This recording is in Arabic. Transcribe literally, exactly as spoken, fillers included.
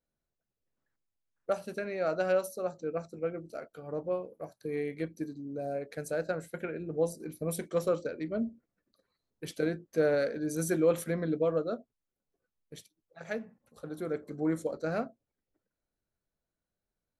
رحت تاني بعدها يا اسطى، رحت رحت الراجل بتاع الكهرباء، رحت جبت ال... كان ساعتها مش فاكر ايه اللي باظ، الفانوس اتكسر تقريبا. اشتريت آه، الازاز اللي هو الفريم اللي بره ده. اشتريت واحد وخليته يركبه لي في وقتها.